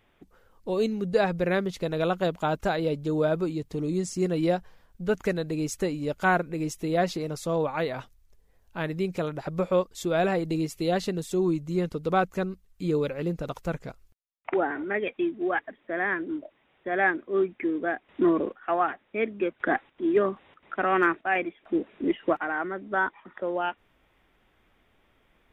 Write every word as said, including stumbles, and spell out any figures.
oo in muddo ah barnaamijka nagala qayb qaata ayaa jawaabo iyo talooyin siinaya dadkana dhegaysta iyo qaar dhegaystayaasha ina soo wacay ah. aan idiin kala dhexbaxo su'aalaha ay dhegaystayaashana soo weydiiyeen toddobaadkan iyo warcelinta dhakhtarka. waa magacaygu waa Absalaan Salaan oo jooga Nuur Xawaad. hergebka iyo coronavirusku isku calaamadba ka waa